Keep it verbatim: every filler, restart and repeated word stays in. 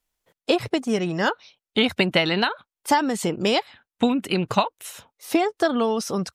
Ich bin Irina. Ich bin Elena. Zusammen sind wir Bunt im Kopf, filterlos und